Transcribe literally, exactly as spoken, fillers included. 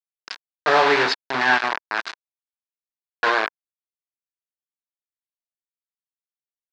earliest piano